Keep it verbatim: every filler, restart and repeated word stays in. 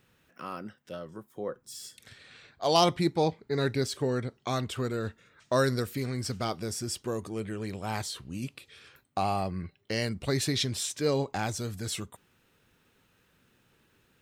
on the reports. A lot of people in our Discord on Twitter are in their feelings about this. This broke literally last week. Um, and PlayStation still, as of this recording,